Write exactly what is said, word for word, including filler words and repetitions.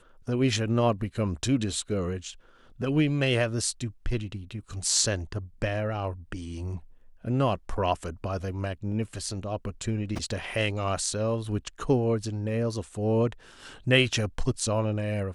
that we should not become too discouraged, that we may have the stupidity to consent to bear our being, and not profit by the magnificent opportunities to hang ourselves which cords and nails afford. Nature puts on an air of